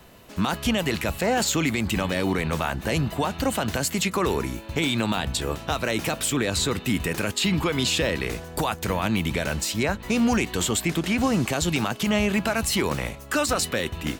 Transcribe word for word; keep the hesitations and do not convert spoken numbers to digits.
Macchina del caffè a soli ventinove e novanta euro in quattro fantastici colori. E in omaggio avrai capsule assortite tra cinque miscele, quattro anni di garanzia e muletto sostitutivo in caso di macchina in riparazione. Cosa aspetti?